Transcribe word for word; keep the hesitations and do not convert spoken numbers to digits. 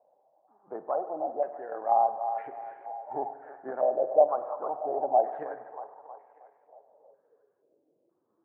They bite when you get there, Rod. You know, that's something I still say to my kids.